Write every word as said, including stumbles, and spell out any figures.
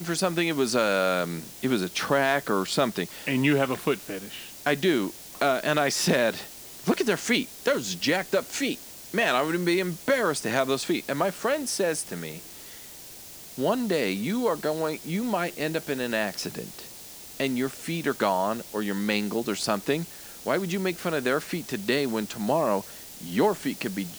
for something. It was a, um, it was a track or something. And you have a foot fetish. I do. Uh, and I said, look at their feet. Those jacked up feet. Man, I would be embarrassed to have those feet. And my friend says to me, one day you are going, you might end up in an accident and your feet are gone or you're mangled or something. Why would you make fun of their feet today when tomorrow your feet could be